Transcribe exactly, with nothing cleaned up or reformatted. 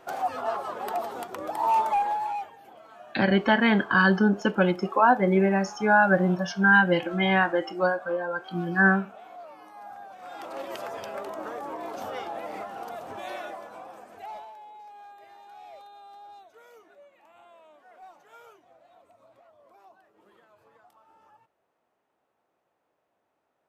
Herritarren ahalduntze politikoa, deliberazioa, berdintasuna, bermea, betiko erabakimena...